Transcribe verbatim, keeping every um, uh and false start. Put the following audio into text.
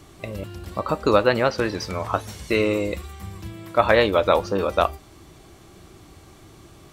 えーまあ、各技にはそれぞれその発生が早い技、遅い技